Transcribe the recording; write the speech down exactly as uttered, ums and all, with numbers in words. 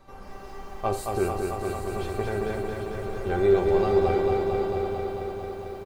아스트 여기가 원하는